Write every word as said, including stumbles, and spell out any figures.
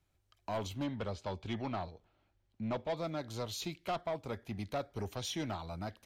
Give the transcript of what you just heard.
Els membres del tribunal no poden exercir cap altra activitat professional en actiu.